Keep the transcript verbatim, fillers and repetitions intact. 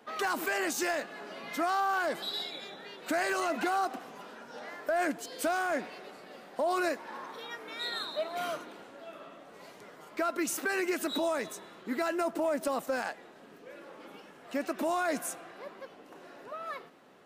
Now finish it! Drive! Cradle him, go! There, turn! Hold it! Guppy, spin and get some points! You got no points off that! Get the points!